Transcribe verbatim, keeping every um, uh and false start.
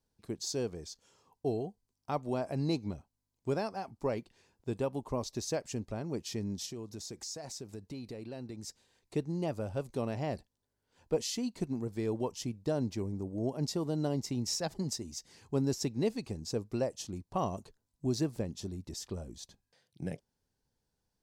Secret Service, or Abwehr Enigma. Without that break, the double-cross deception plan, which ensured the success of the D-Day landings, could never have gone ahead. But she couldn't reveal what she'd done during the war until the nineteen seventies, when the significance of Bletchley Park was eventually disclosed. Next.